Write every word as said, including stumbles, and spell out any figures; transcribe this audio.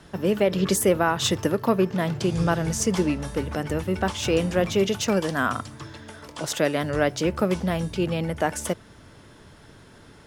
වැඩිහිටි සේවා ආශ්‍රිතව කොවිඩ් නයින්ටීන් මරණ සිදුවීම පිළිබඳව විපක්ෂයෙන් රජයට චෝදනා. ඔස්ට්‍රේලියානු රජයේ කොවිඩ් නයින්ටීන් එන්නතක්